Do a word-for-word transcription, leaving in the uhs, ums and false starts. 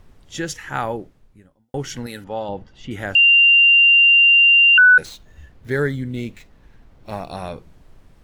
just how, you know, emotionally involved she has. This very unique uh, uh,